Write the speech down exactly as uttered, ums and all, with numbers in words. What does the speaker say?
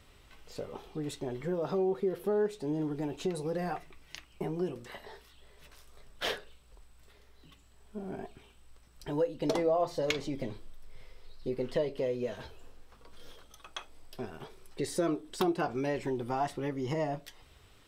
So we're just going to drill a hole here first, and then we're going to chisel it out in a little bit. All right. And what you can do also is you can you can take a uh, uh, just some some type of measuring device, whatever you have,